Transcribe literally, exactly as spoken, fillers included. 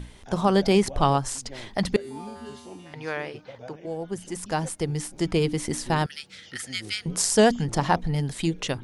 The holidays passed, and in January, the war was discussed in Mister Davis's family as an event certain to happen in the future.